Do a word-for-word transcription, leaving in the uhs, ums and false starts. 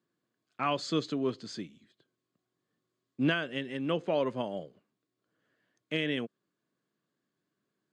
our sister was deceived. Not and, and no fault of her own. And in